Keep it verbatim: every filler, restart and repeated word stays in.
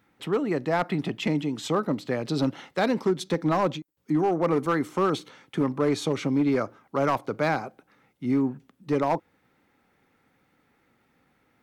It's really adapting to changing circumstances, and that includes technology. You were one of the very first to embrace social media right off the bat. You did all